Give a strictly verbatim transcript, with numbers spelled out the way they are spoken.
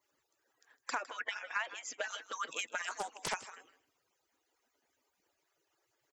Carbonara is well known in my hometown.